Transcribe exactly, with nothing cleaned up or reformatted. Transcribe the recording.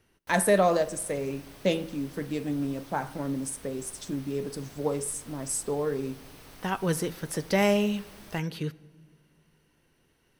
I said all that to say thank you for giving me a platform and a space to be able to voice my story. That was it for today. Thank you